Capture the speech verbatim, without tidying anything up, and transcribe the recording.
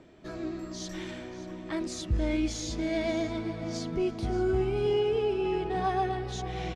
And spaces between us.